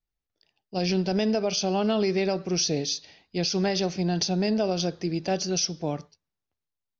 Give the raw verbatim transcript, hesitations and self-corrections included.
L'Ajuntament de Barcelona lidera el procés i assumeix el finançament de les activitats de suport.